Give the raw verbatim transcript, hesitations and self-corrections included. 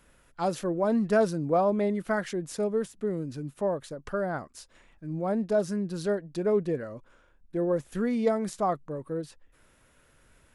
As for one dozen well-manufactured silver spoons and forks at per ounce, and one dozen dessert ditto-ditto, there were three young stockbrokers